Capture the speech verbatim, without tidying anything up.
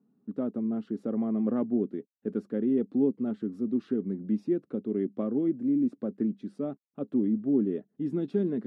Результатом нашей с Арманом работы это скорее плод наших задушевных бесед, которые порой длились по три часа, а то и более. Изначально,